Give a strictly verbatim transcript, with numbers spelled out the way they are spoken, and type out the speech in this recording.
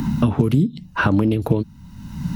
ahuri hamwe n'enkonkere.